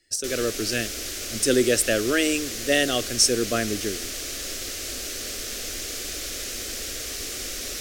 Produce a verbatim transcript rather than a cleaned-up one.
Still got to represent until he gets that ring. Then I'll consider buying the jersey.